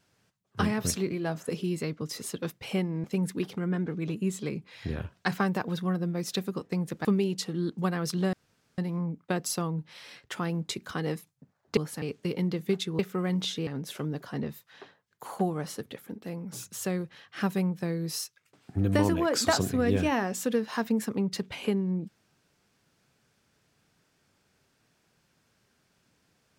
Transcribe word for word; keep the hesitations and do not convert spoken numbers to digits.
I absolutely love that he's able to sort of pin things we can remember really easily. Yeah, I find that was one of the most difficult things about, for me to when I was learning birdsong, trying to kind of say the individual differentiates from the kind of chorus of different things. So having those, mnemonics, there's a word, that's the word, yeah. yeah, sort of having something to pin.